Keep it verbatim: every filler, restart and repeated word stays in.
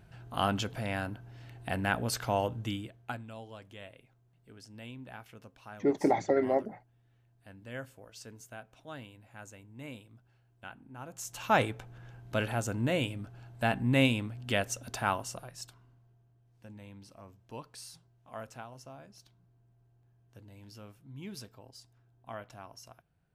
on Japan, and that was called the Enola Gay. It was named after the pilot's mother. And therefore, since that plane has a name, not, not its type, but it has a name, that name gets italicized. The names of books are italicized. The names of musicals are italicized.